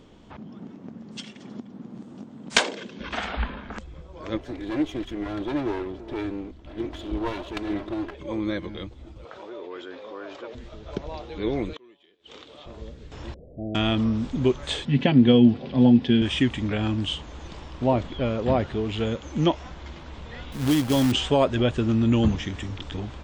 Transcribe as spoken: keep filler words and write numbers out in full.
I don't think there's any shooting rounds anywhere in youngsters away, so now you can't. Oh, never go. We always encourage them. They all encourage it. Um, but you can go along to shooting grounds like uh, like us. Uh, not, we've gone slightly better than the normal shooting club.